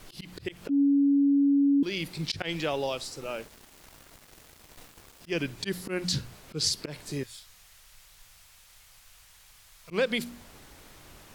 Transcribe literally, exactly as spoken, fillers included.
He picked up. Believe can change our lives today. He had a different perspective. And let me